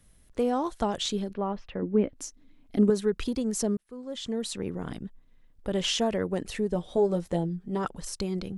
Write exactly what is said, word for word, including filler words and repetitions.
They all thought she had lost her wits and was repeating some foolish nursery rhyme, but a shudder went through the whole of them notwithstanding.